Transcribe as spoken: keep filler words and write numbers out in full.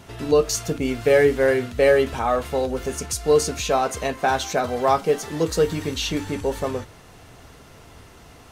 looks to be very, very, very powerful with its explosive shots and fast travel rockets. It looks like you can shoot people from a